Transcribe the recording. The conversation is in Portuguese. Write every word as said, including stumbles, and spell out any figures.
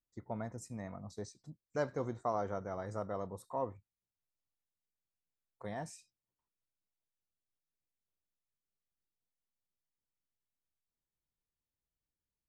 que comenta cinema. Não sei se tu deve ter ouvido falar já dela, a Isabela Boscov. Conhece?